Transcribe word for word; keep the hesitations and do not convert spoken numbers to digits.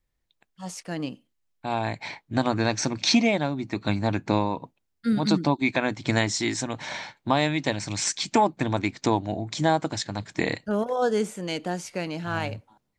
確かに。はい。なので、なんかその綺麗な海とかになると、もうちょっとうんうん。遠く行かないといけないし、その、前みたいなその透き通ってるまで行くと、もう沖縄とかしかなくて、そうですね。確かに。ははい。い。